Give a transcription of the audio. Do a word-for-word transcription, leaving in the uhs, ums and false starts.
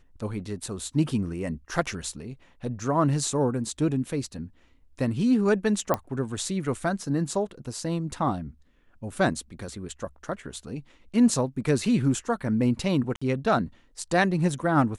though he did so sneakingly and treacherously, had drawn his sword and stood and faced him, then he who had been struck would have received offence and insult at the same time. Offence because he was struck treacherously, insult because he who struck him maintained what he had done, standing his ground with